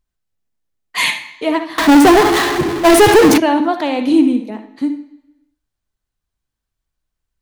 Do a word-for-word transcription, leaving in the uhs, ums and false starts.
Ya, masalah masa tuh drama kayak gini, Kak.